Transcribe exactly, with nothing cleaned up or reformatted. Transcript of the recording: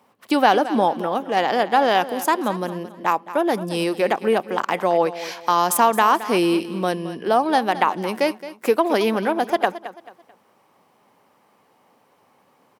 Chưa vào lớp một nữa là đã là đó là cuốn sách mà mình đọc rất là nhiều, kiểu đọc đi đọc lại rồi. Ờ, sau đó thì mình lớn lên và đọc những cái kiểu có một thời gian mình rất là thích đọc